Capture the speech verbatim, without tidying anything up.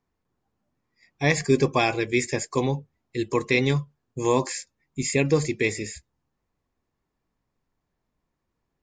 Ha escrito para revistas como "El Porteño", "Vox" y "Cerdos y Peces".